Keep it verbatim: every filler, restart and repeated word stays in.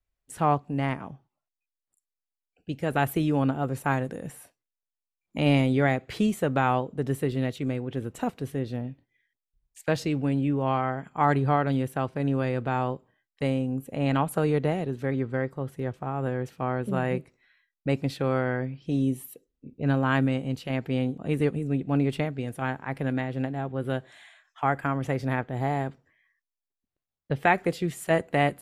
talk now, because I see you on the other side of this and you're at peace about the decision that you made, which is a tough decision, especially when you are already hard on yourself anyway about things. And also your dad is very, you're very close to your father as far as mm-hmm. like making sure he's in alignment and champion. He's, he's one of your champions. So I, I can imagine that that was a hard conversation to have to have. The fact that you set that